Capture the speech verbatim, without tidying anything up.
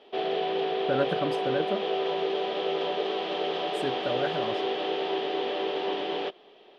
تلاتة خمسة تلاتة ستة واحد عشرة.